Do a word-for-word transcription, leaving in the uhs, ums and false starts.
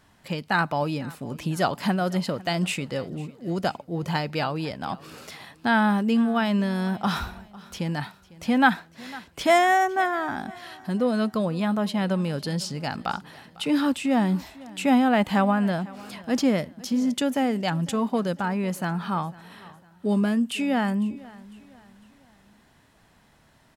可以大饱眼福，提早看到这首单曲的 舞, 舞蹈舞台表演哦。那另外呢啊，天哪天哪天哪，很多人都跟我一样到现在都没有真实感吧，俊浩居然居然要来台湾了，而且其实就在两周后的八月三号，我们居然